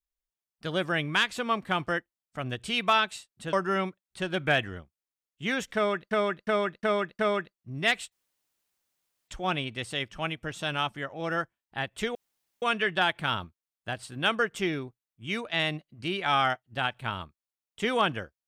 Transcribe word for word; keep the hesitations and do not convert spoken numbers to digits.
delivering maximum comfort from the tee box to the boardroom to the bedroom. Use code, code, code, code, code next twenty to save twenty percent off your order at two under dot com. That's the number two, U N D R dot com. two under,